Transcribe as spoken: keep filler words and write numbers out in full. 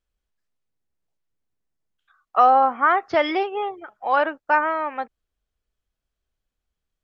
आ, हाँ चल लेंगे। और कहाँ?